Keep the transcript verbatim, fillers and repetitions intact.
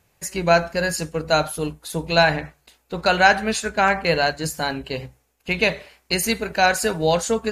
इसकी बात करें शिवप्रताप शुक्ला है, तो कलराज मिश्र कहाँ के, राजस्थान के, ठीक है। इसी प्रकार से वॉरशो के